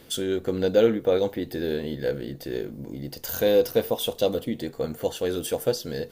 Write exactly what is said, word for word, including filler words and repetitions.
Parce que comme Nadal, lui par exemple, il était, il avait été, il était très très fort sur terre battue, il était quand même fort sur les autres surfaces, mais